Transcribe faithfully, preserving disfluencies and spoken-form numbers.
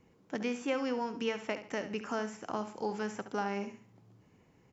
but this year we won't be affected because of oversupply